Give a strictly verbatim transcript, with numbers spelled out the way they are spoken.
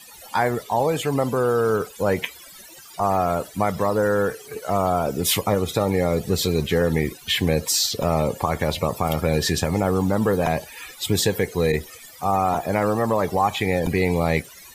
I always remember like uh, my brother. Uh, this I was telling you, I listened to Jeremy Schmidt's uh, podcast about Final Fantasy seven. I remember that specifically, uh, and I remember like watching it and being like,